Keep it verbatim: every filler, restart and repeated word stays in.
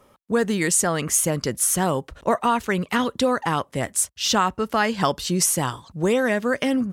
Whether you're selling scented soap or offering outdoor outfits, Shopify helps you sell. Wherever and